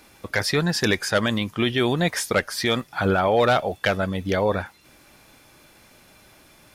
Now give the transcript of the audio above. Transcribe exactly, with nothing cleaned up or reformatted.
En ocasiones el examen incluye una extracción a la hora o cada media hora.